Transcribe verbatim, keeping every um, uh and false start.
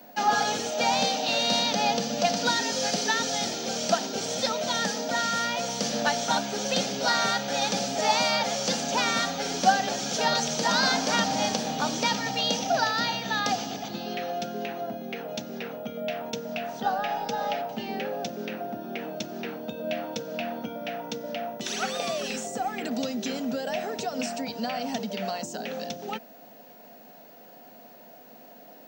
And I had to give my side of it.